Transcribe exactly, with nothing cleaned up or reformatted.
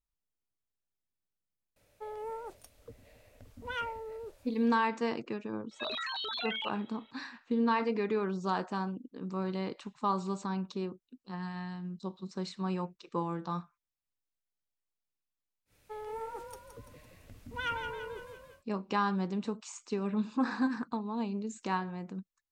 Filmlerde görüyoruz zaten. Yok pardon. Filmlerde görüyoruz zaten böyle çok fazla sanki e, toplu taşıma yok gibi orada. Yok gelmedim çok istiyorum ama henüz gelmedim.